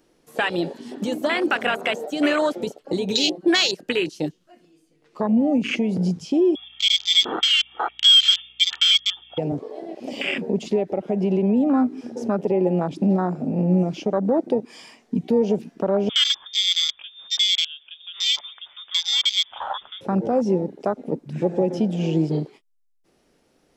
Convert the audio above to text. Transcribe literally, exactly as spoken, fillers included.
Сами. Дизайн, покраска стен и роспись легли на их плечи. Кому еще из детей? Учителя проходили мимо, смотрели наш, на нашу работу и тоже поражали. Фантазию вот так вот воплотить в жизнь.